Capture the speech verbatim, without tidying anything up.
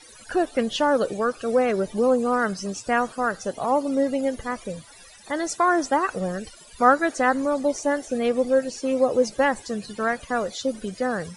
Cook and Charlotte worked away with willing arms and stout hearts at all the moving and packing, and as far as that went, Margaret's admirable sense enabled her to see what was best and to direct how it should be done.